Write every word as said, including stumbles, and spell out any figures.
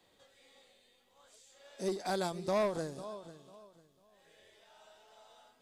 ای علمدار